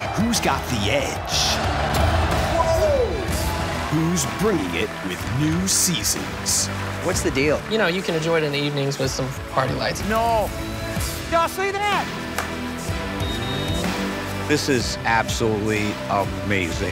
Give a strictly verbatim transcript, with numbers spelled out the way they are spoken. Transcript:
Who's got the edge? Whoa! Who's bringing it with new seasons? What's the deal? You know, you can enjoy it in the evenings with some party lights. No! Y'all see that? This is absolutely amazing.